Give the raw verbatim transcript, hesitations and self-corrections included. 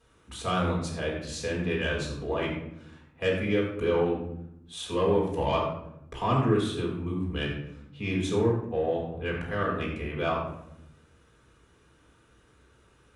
Silence had descended as of light, heavy of build, slow of thought, ponderous of movement. He absorbed all and apparently gave out.